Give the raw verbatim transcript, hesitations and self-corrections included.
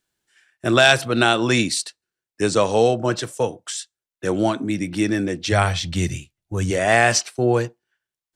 And last but not least, there's a whole bunch of folks that want me to get into Josh Giddey. Well, you asked for it.